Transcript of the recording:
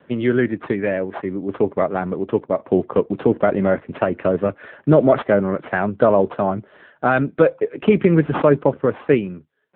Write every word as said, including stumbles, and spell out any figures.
I mean, you alluded to there, obviously, we'll talk about Lambert, we'll talk about Paul Cook, we'll talk about the American takeover. Not much going on at Town, dull old time. Um, but keeping with the soap opera theme,